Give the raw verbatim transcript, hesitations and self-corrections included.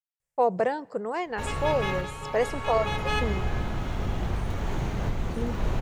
Pó branco, não é, nas folhas? Parece um pó. Hum. Hum.